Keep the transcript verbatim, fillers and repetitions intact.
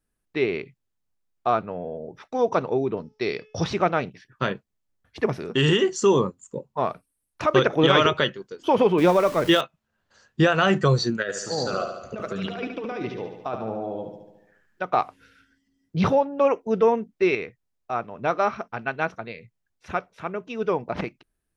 で、あの、福岡のおうどんってコシがないんですよ。はい。知ってます？えー、そうなんですか？はい。食べたことない。柔らかいってことですか？そうそうそう、柔らかい。いや、いや、ないかもしれないです。そしたら。なんか意外とないでしょ。あの、なんか、日本のうどんって、あの、長、あ、な、なんすかね、さ、さぬきうどんが